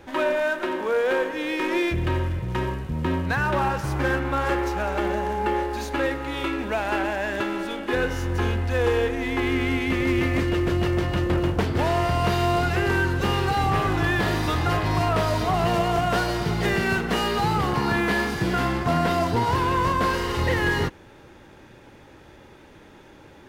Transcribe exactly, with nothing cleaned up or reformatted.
Went away. Now I spend my time just making rhymes of yesterday. One is the loneliest, the number one is the loneliest, number one is